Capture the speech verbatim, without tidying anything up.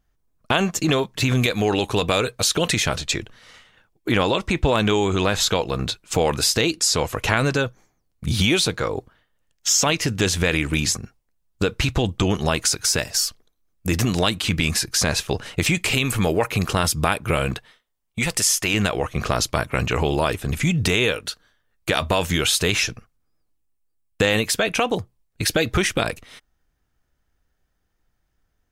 And, you know, to even get more local about it, a Scottish attitude. You know, a lot of people I know who left Scotland for the States or for Canada years ago cited this very reason, that people don't like success. They didn't like you being successful. If you came from a working class background, you had to stay in that working class background your whole life. And if you dared get above your station, then expect trouble, expect pushback.